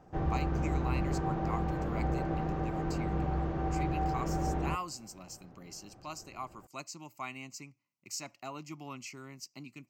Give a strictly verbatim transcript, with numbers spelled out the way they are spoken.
Buy clear liners are doctor-directed and delivered to your door. Treatment costs thousands less than braces, plus they offer flexible financing, accept eligible insurance, and you can